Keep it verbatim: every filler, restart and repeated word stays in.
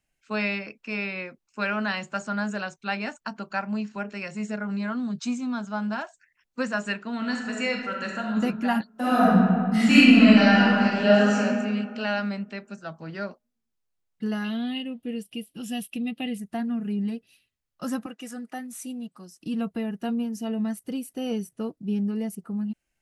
fue que fueron a estas zonas de las playas a tocar muy fuerte y así se reunieron muchísimas bandas, pues a hacer como una especie de protesta De musical. Platón. Sí, y me encantó porque aquí la sociedad civil claramente pues lo apoyó. Claro, pero es que, o sea, es que me parece tan horrible, o sea, porque son tan cínicos y lo peor también, o sea, lo más triste de esto, viéndole así como